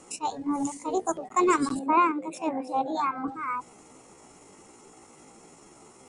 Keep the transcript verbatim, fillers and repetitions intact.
gukoresha impanuka ariko kuko nta mafaranga shebuja yari yamuhaye